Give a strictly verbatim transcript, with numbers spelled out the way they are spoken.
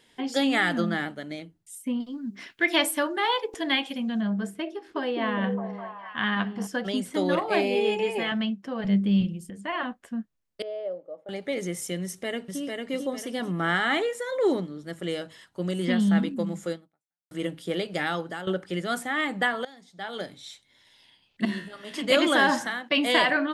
ganhado Imagina. nada, né? Sim, porque é seu mérito, né, querendo ou não. Você que foi a, a pessoa que Mentora. ensinou a eles, né, a É, mentora deles, exato. é, igual eu falei para eles, esse ano espero que, espero que eu consiga mais alunos, né? Falei, ó, como eles já sabem como Sim. foi, ano passado, viram que é legal, dá, lan- porque eles vão assim, ah, dá lanche, dá lanche. E realmente deu Eles só lanche, sabe? pensaram É, no